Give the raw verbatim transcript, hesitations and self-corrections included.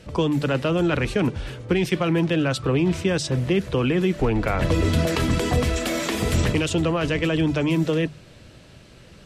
contratado en la región, principalmente en las provincias de Toledo y Cuenca. Un asunto más, ya que el Ayuntamiento de